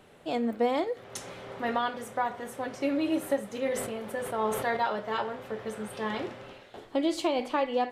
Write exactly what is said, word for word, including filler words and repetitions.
in the bin. My mom just brought this one to me. It says Dear Santa, so I'll start out with that one for Christmas time. I'm just trying to tidy up